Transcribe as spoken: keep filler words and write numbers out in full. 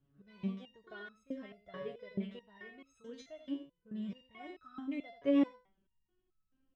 महंगी दुकान से खरीदारी करने के बारे में सोचकर ही मेरे पैर कांपने लगते हैं।